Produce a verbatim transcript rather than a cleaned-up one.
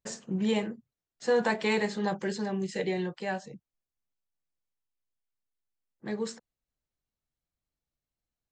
bien. Se nota que eres una persona muy seria en lo que hace. Me gusta.